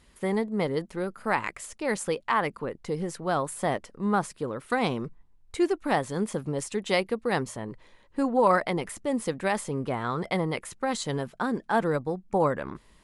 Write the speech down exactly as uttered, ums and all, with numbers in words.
then admitted through a crack scarcely adequate to his well-set, muscular frame, to the presence of Mister Jacob Remsen, who wore an expensive dressing gown and an expression of unutterable boredom.